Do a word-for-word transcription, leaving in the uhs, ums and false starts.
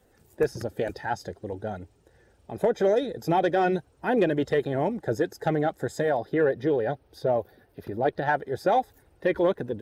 This is a fantastic little gun. Unfortunately, it's not a gun I'm going to be taking home because it's coming up for sale here at Julia. So if you'd like to have it yourself, take a look at the